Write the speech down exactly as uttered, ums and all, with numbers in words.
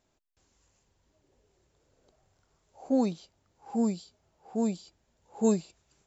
хуй хуй хуй хуй